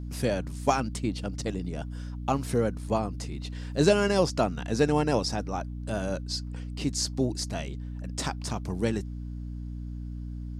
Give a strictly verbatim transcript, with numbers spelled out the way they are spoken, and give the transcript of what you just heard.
unfair advantage, I'm telling you. Unfair advantage. Has anyone else done that? Has anyone else had like uh, kids' sports day and tapped up a relative